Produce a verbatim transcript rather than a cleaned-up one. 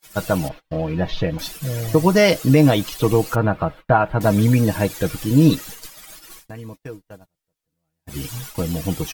方もいらっしゃいました。そこで目が行き届かなかった、ただ耳に入った時に何も手を打たなかった。これもう本当衝